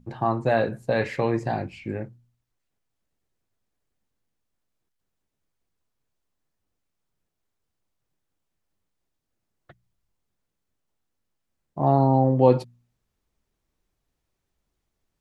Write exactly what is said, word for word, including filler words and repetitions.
汤再再收一下汁。嗯，我